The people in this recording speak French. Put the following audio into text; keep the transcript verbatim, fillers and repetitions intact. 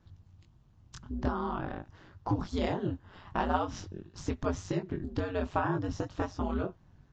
dans euh, courriel. Alors, c'est possible de le faire de cette façon-là.